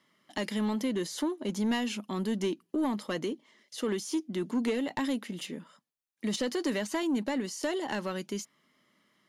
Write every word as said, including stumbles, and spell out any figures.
agrémenté de sons et d'images en deux D ou en trois D sur le site de Google Agriculture. Le château de Versailles n'est pas le seul à avoir été